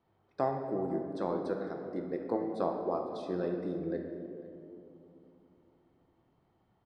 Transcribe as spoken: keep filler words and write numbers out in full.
當僱員在進行電力工作或處理電力